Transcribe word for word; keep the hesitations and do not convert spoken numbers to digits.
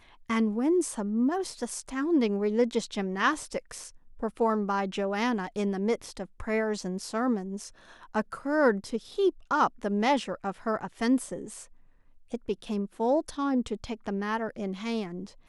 and win some most astounding religious gymnastics performed by Joanna in the midst of prayers and sermons occurred to heap up the measure of her offenses, it became full time to take the matter in hand